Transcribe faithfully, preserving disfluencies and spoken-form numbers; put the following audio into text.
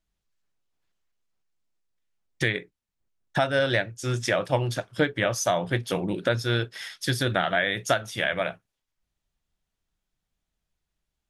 对，它的两只脚通常会比较少会走路，但是就是拿来站起来罢了。